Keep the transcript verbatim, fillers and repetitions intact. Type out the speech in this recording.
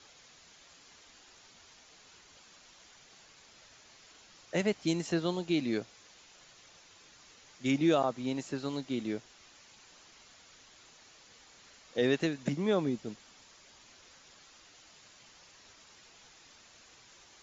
Evet, yeni sezonu geliyor. Geliyor abi, yeni sezonu geliyor. Evet evet, bilmiyor muydun?